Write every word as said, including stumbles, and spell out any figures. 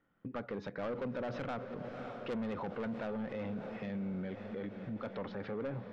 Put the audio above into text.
que les acabo de contar hace rato, que me dejó plantado en, en el, el, un catorce de febrero.